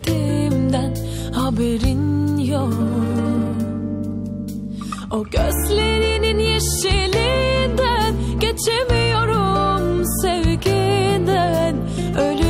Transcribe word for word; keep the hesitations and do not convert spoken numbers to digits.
Haberin yok. O gözlerinin yeşilinden geçemiyorum sevgiden. Ölüm